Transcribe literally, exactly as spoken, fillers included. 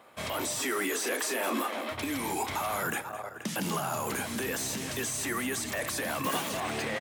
On Sirius X M, new, hard, and loud. This is Sirius X M.